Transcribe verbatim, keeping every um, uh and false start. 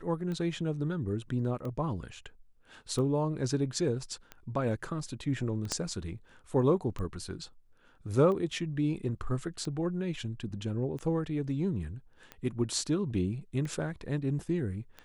organization of the members be not abolished, so long as it exists by a constitutional necessity for local purposes, though it should be in perfect subordination to the general authority of the Union, it would still be, in fact and in theory,